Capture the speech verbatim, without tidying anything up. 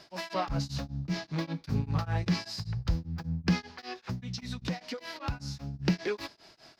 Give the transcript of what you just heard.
o faço muito mais. Me diz o que é que eu faço. Eu